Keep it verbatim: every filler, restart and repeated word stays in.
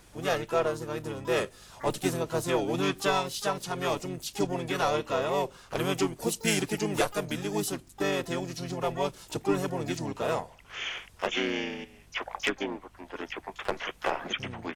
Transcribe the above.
분이 아닐까라는 생각이 드는데 어떻게 생각하세요? 오늘장 시장 참여 좀 지켜보는 게 나을까요? 아니면 좀 코스피 이렇게 좀 약간 밀리고 있을 때 대형주 중심으로 한번 접근을 해보는 게 좋을까요? 아직 적극적인 부분들은 조금 부담스럽다 이렇게 보고